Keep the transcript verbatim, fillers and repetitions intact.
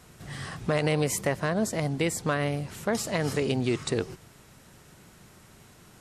My name is Stefanus and this is my first entry in YouTube.